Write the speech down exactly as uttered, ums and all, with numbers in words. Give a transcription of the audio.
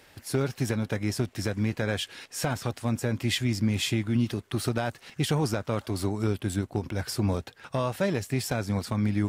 ször tizenöt egész öt méteres, száz hatvan centis vízmélységű nyitott uszodát és a hozzátartozó öltözőkomplexumot. A fejlesztés száznyolcvan millió